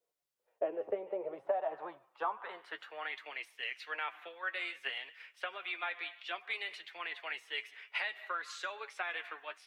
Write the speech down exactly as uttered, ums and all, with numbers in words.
And the same thing can be said as we jump into twenty twenty-six. We're now four days in. Some of you might be jumping into twenty twenty-six head first, so excited for what's